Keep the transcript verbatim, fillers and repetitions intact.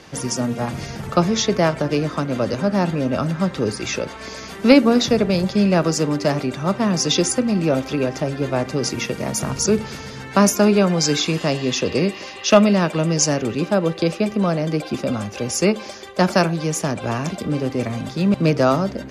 عزیزان و کاهش دغدغه خانواده‌ها در میان آنها توضیح شد. وی با اشاره به اینکه این لوازم و تحریرها به ارزش سه میلیارد ریال تهیه و توزیع شده است افزود بسته‌های آموزشی تهیه شده شامل اقلام ضروری و با کیفیتی مانند کیف مدرسه، دفترهای صد برگ، مداد رنگی، مداد،